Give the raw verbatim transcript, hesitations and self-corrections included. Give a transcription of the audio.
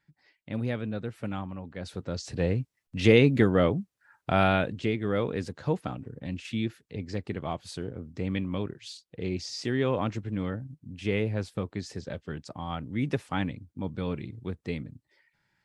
And we have another phenomenal guest with us today, Jay Garreau. Uh, Jay Garreau is a co-founder and chief executive officer of Damon Motors. A serial entrepreneur, Jay has focused his efforts on redefining mobility with Damon.